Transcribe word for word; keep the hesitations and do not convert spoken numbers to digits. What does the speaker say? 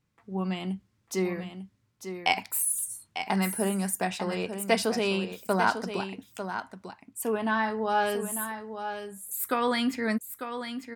woman, do, woman, do X. X. And then put in your specialty, in specialty, specialty, fill out the blank. Fill out the blank. So when I was, so when I was scrolling through and scrolling through